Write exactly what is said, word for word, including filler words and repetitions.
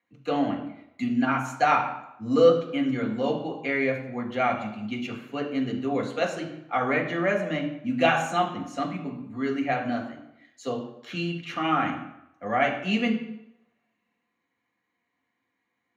going. Do not stop. Look in your local area for jobs. You can get your foot in the door. Especially, I read your resume. You got something. Some people really have nothing. So keep trying. All right? Even